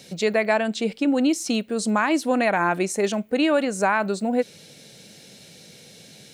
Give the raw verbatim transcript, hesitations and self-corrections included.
A medida é garantir que municípios mais vulneráveis sejam priorizados no